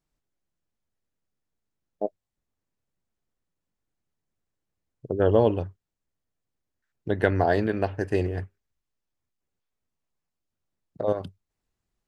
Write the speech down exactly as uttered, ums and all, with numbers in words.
لا لا والله. متجمعين الناحيتين يعني. اه.